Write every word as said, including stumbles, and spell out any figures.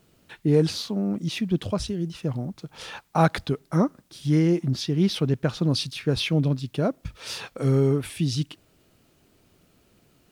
Et elles sont issues de trois séries différentes. Acte un, qui est une série sur des personnes en situation de handicap euh, physique